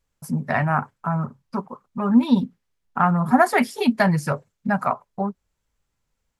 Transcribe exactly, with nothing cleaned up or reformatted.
みたいな、あの、ところに、あの、話を聞きに行ったんですよ。なんか、